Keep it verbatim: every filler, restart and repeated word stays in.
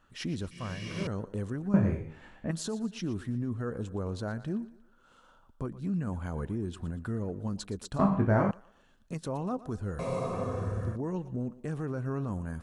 She's a fine girl every way, and so would you if you knew her as well as I do. But you know how it is when a girl once gets talked about. It's all up with her. The world won't ever let her alone after.